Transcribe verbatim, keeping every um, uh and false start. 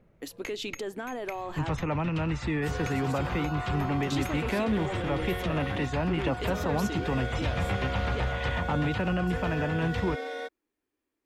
because she does not at all have. Fahasalamana na ny C E S izay eo ambany fahiny filonamely beka no firafety manandritra izany ny drafitrasa ho amin'ny taona ity. Amin'ny tanana amin'ny fananganana ny toa